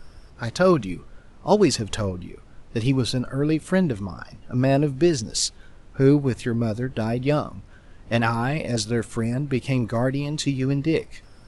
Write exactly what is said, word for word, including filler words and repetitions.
I told you, always have told you, that he was an early friend of mine, a man of business, who, with your mother, died young, and I, as their friend, became guardian to you and Dick.